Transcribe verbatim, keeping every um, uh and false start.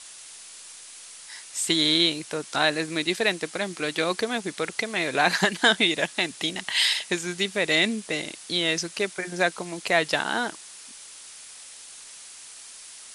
Sí, total, es muy diferente. Por ejemplo, yo que me fui porque me dio la gana de ir a Argentina, eso es diferente. Y eso que, pues, o sea, como que allá